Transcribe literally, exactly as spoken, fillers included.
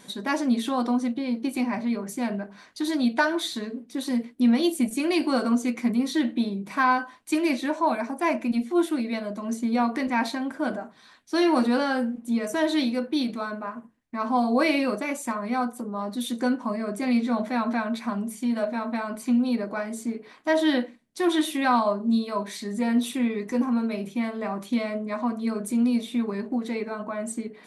是，但是你说的东西毕毕竟还是有限的，就是你当时就是你们一起经历过的东西，肯定是比他经历之后，然后再给你复述一遍的东西要更加深刻的，所以我觉得也算是一个弊端吧。然后我也有在想要怎么就是跟朋友建立这种非常非常长期的、非常非常亲密的关系，但是就是需要你有时间去跟他们每天聊天，然后你有精力去维护这一段关系。